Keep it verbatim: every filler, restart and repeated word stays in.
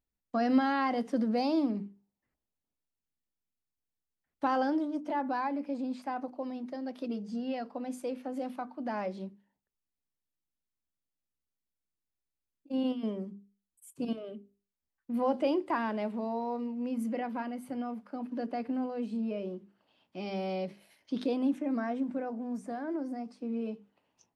Oi, Mara, tudo bem? Falando de trabalho que a gente estava comentando aquele dia, eu comecei a fazer a faculdade. Sim, sim. Vou tentar, né? Vou me desbravar nesse novo campo da tecnologia aí. É, fiquei na enfermagem por alguns anos, né? Tive